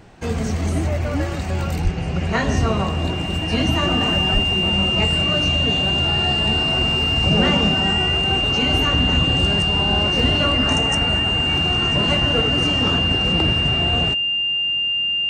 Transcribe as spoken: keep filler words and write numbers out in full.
番賞じゅうさんばんひゃくごじゅうえん、ごまんえん、じゅうさんばん、じゅうよんばんごひゃくろくじゅうえん。